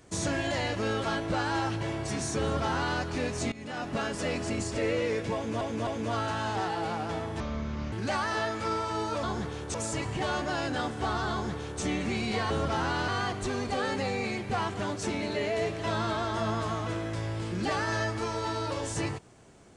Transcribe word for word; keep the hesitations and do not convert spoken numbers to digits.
Se lèvera pas, tu sauras que tu n'as pas existé pour moi. L'amour, c'est comme un enfant, tu lui auras tout donné, il part quand il est grand.